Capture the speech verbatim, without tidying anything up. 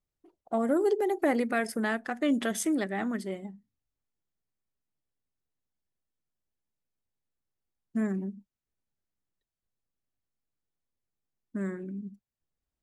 ऑरोविल मैंने पहली बार सुना है, काफी इंटरेस्टिंग लगा है मुझे। हम्म। हम्म।